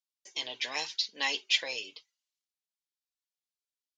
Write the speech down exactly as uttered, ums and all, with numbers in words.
in a draft night trade.